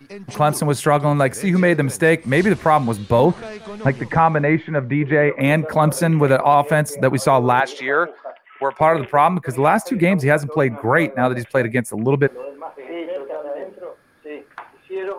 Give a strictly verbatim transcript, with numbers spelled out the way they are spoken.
Clemson was struggling. Like, see who made the mistake. Maybe the problem was both. Like the combination of D J and Clemson with an offense that we saw last year were part of the problem, because the last two games he hasn't played great now that he's played against a little bit